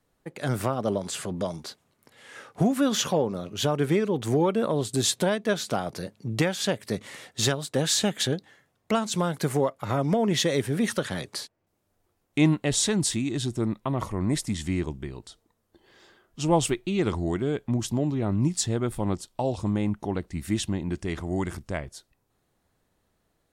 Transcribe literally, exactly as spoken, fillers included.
en vaderlandsverband. Hoeveel schoner zou de wereld worden als de strijd der staten, der secten, zelfs der seksen, plaats maakte voor harmonische evenwichtigheid? In essentie is het een anachronistisch wereldbeeld. Zoals we eerder hoorden, moest Mondriaan niets hebben van het algemeen collectivisme in de tegenwoordige tijd.